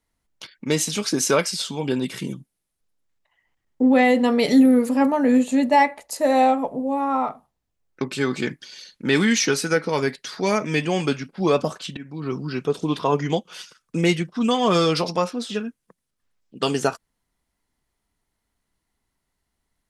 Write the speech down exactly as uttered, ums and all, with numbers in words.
Mais c'est sûr que c'est c'est vrai que c'est souvent bien écrit, hein. Ouais, non, mais le, vraiment le jeu d'acteur, waouh. Ok, ok. Mais oui, je suis assez d'accord avec toi. Mais non, bah du coup, à part qu'il est beau, j'avoue, j'ai pas trop d'autres arguments. Mais du coup, non, euh, Georges Brassens, je dirais. Dans mes arts.